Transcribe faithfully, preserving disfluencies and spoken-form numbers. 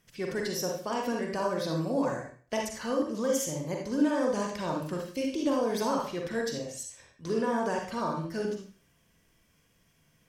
For your purchase of five hundred dollars or more, that's code LISTEN at Blue Nile dot com for fifty dollars off your purchase. Blue Nile dot com, code